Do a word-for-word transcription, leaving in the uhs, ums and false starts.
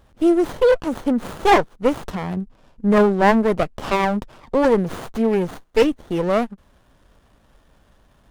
He was here as himself this time, no longer the Count or the mysterious faith healer.